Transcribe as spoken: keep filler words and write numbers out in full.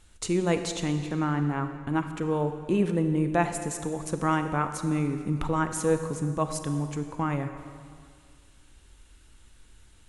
Too late to change her mind now, and after all, Evelyn knew best as to what a bride about to move in polite circles in Boston would require.